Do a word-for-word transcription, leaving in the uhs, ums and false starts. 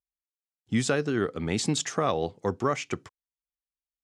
Use either a mason's trowel or brush to